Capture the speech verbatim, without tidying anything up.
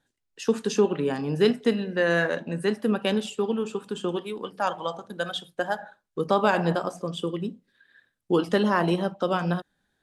شُفت شغلي، يعني نزلت ال نزلت مكان الشغل وشُفت شغلي وقُلت على الغلطات اللي أنا شُفتها بطَبع إن ده أصلًا شغلي، وقُلت لها عليها بطَبع إنها